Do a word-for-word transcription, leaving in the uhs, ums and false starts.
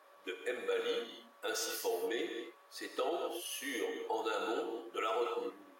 de Mbali, ainsi formé, s'étend sur en amont de la retenue.